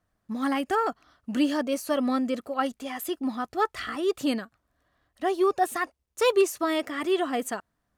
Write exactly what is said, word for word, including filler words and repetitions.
मलाई त बृहदेश्वर मन्दिरको ऐतिहासिक महत्त्व थाहै थिएन र यो त साँच्चै विस्मयकारी रहेछ।